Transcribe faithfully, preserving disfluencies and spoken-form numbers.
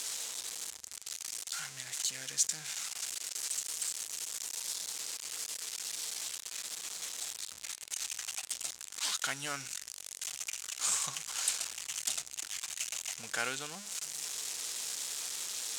Ah, mira, aquí ahora está. Oh, cañón. Muy caro eso, ¿no?